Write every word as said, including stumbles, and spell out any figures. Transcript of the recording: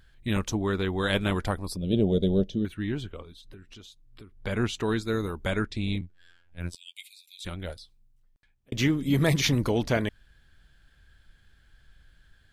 you know, to where they were. Ed and I wwere talking about this in the video, where they were two or three years ago. There's just there are better stories there. They're a better team, and it's because of those young guys. You you mentioned goaltending.